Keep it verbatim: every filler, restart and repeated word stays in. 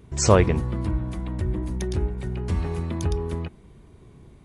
Zeugen.